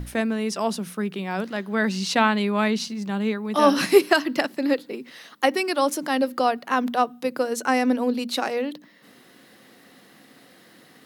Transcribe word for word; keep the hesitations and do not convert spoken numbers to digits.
family is also freaking out. Like, where's Ishani? Why is she not here with oh, us? Oh, yeah, definitely. I think it also kind of got amped up because I am an only child.